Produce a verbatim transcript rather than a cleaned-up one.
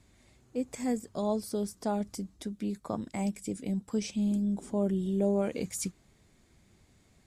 It has also started to become active in pushing for lower execution.